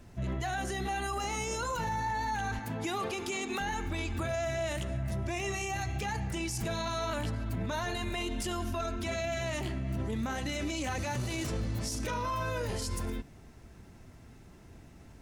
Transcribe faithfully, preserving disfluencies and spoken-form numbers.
It doesn't matter where you are, you can keep my regrets. 'Cause baby, I got these scars, reminding me to forget, reminding me I got these scars.